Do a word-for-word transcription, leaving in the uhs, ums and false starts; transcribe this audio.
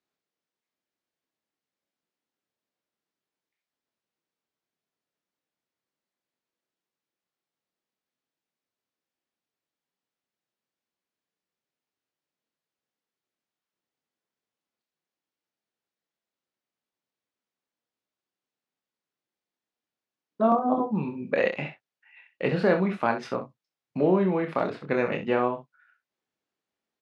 No, hombre, eso se ve muy falso, muy, muy falso, créeme. Yo